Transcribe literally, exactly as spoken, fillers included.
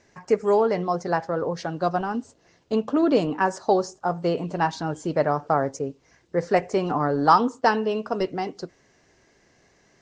active role in multilateral ocean governance, including as host of the International Seabed Authority, reflecting our long-standing commitment to